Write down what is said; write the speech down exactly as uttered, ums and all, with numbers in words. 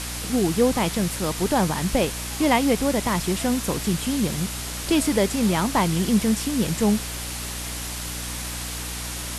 务优待政策不断完备，越来越多的大学生走进军营。这次的近两百名应征青年中，